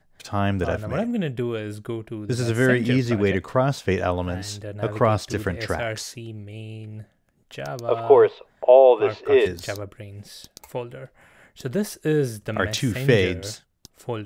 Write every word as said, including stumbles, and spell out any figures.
time that uh, I've made. What I'm going to do is go to this is a very easy way to crossfade elements and, uh, across different tracks. S R C main Java. Of course, all this is JavaBrains folder. So this is the our two fades folder.